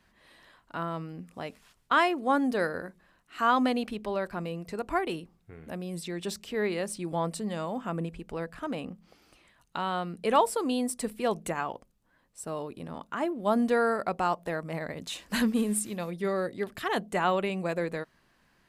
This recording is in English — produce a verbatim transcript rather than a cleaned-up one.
Um, like, I wonder how many people are coming to the party. Hmm. That means you're just curious. You want to know how many people are coming. Um, it also means to feel doubt. So, you know, I wonder about their marriage. That means, you know, you're you're kind of doubting whether they're